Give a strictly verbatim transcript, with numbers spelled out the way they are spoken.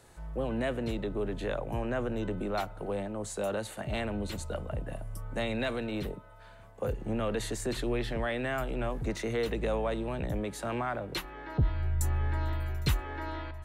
We don't never need to go to jail. We don't never need to be locked away in no cell. That's for animals and stuff like that. They ain't never needed. But, you know, that's your situation right now. You know, get your head together while you in it and make something out of it.